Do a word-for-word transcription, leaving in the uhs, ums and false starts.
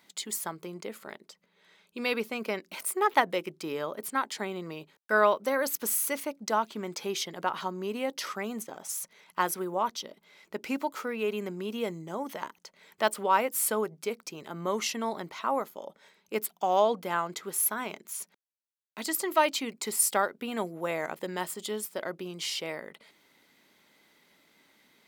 to something different. You may be thinking, it's not that big a deal. It's not training me. Girl, there is specific documentation about how media trains us as we watch it. The people creating the media know that. That's why it's so addicting, emotional, and powerful. It's all down to a science. I just invite you to start being aware of the messages that are being shared.